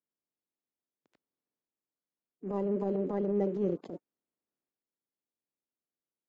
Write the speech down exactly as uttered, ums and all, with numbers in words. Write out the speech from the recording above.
Валим, валим, валим на гелике.